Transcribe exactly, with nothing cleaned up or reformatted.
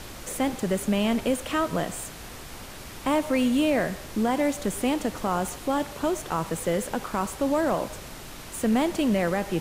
sent to this man is countless. Every year, letters to Santa Claus flood post offices across the world, cementing their reputation